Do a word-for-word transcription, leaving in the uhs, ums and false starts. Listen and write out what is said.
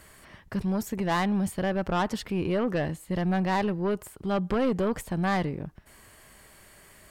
kad mūsų gyvenimas yra beprotiškai ilgas ir jame gali būti labai daug scenarijų.